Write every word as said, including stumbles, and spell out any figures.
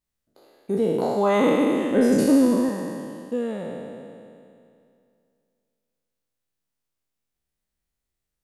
有点亏。对。